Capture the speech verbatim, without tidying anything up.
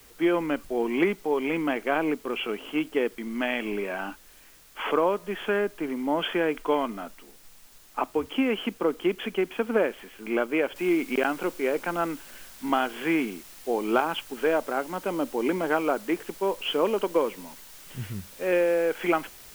οποίο με πολύ πολύ μεγάλη προσοχή και επιμέλεια φρόντισε τη δημόσια εικόνα του. Από εκεί έχει προκύψει και η ψευδαίσθηση. Δηλαδή αυτοί οι άνθρωποι έκαναν μαζί πολλά σπουδαία πράγματα με πολύ μεγάλο αντίκτυπο σε όλο τον κόσμο. Mm-hmm. Ε, φιλανθ...